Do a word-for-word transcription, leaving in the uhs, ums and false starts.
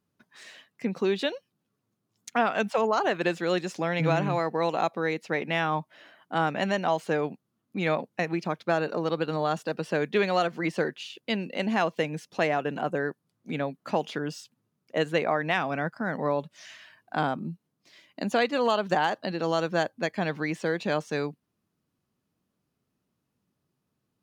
conclusion. Uh, and so a lot of it is really just learning about how Mhm. our world operates right now. Um, and then also, you know, and we talked about it a little bit in the last episode, doing a lot of research in, in how things play out in other, you know, cultures as they are now in our current world. Um, and so I did a lot of that. I did a lot of that, that kind of research. I also